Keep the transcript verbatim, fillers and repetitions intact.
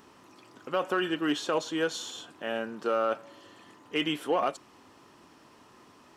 about thirty degrees Celsius and uh, eighty. Well, that's